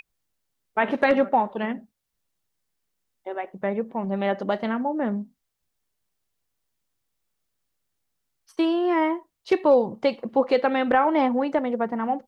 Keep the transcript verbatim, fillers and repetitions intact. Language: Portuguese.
Vai que perde o ponto, né? É, vai que perde o ponto. É melhor tu bater na mão mesmo. Sim, é. Tipo, tem- porque também o Brownie é ruim também de bater na mão,